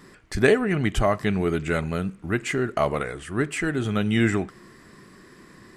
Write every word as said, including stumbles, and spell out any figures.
Today we're going to be talking with a gentleman, Richard Alvarez. Richard is an unusual